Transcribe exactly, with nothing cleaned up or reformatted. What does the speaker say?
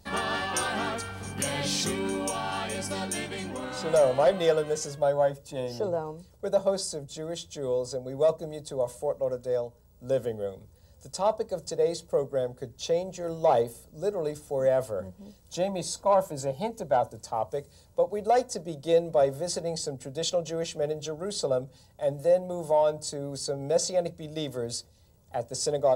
Shalom, I'm Neil and this is my wife Jamie. Shalom. We're the hosts of Jewish Jewels and we welcome you to our Fort Lauderdale living room. The topic of today's program could change your life literally forever. Mm-hmm. Jamie's scarf is a hint about the topic, but we'd like to begin by visiting some traditional Jewish men in Jerusalem and then move on to some Messianic believers at the synagogue